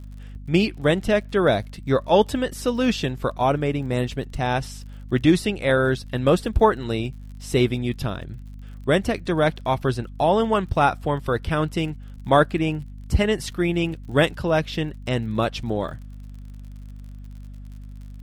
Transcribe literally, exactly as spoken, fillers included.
Meet Rentec Direct, your ultimate solution for automating management tasks, reducing errors, and most importantly, saving you time. Rentec Direct offers an all-in-one platform for accounting, marketing, tenant screening, rent collection, and much more.